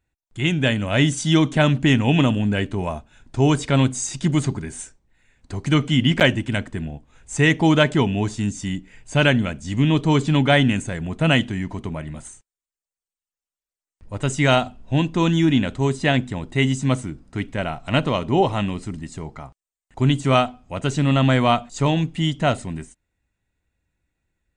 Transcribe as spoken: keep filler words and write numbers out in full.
現代の アイシーオー キャンペーンの主な問題とは、投資家の知識不足です。時々理解できなくても、成功だけを盲信し、さらには自分の投資の概念さえ持たないということもあります。私が本当に有利な投資案件を提示しますと言ったら、あなたはどう反応するでしょうか。こんにちは。私の名前はショーン・ピーターソンです。